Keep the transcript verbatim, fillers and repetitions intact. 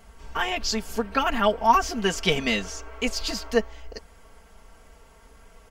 I actually forgot how awesome this game is. It's just... Uh,